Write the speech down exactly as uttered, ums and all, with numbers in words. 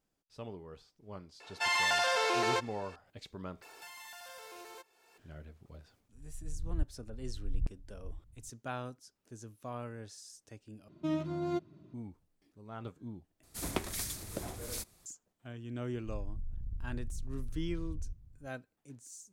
some of the worst ones, just because it was more experimental narrative-wise. This is one episode that is really good, though. It's about there's a virus taking up. Ooh, the land of ooh. Uh, you know your law, and it's revealed that it's